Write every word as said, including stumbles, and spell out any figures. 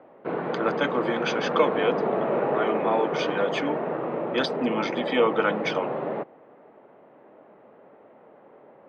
Dlatego większość kobiet, które mają mało przyjaciół, jest niemożliwie ograniczona.